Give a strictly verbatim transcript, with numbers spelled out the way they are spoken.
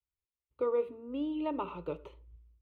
Go raibh míle maith agat.